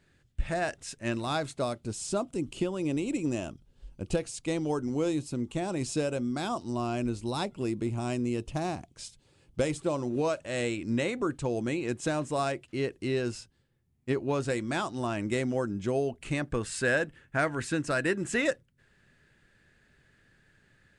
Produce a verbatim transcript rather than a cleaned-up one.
pets and livestock to something killing and eating them. A Texas game warden in Williamson County said a mountain lion is likely behind the attacks. Based on what a neighbor told me, it sounds like it is it was a mountain lion, game warden Joel Campos said. However, since I didn't see it,